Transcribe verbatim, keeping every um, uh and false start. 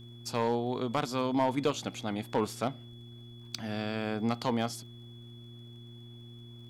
są bardzo mało widoczne, przynajmniej w Polsce. Natomiast